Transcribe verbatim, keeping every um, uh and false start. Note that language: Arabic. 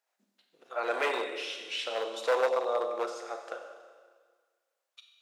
عالميا، مش مش على مستوى الوطن العربي بس حتى.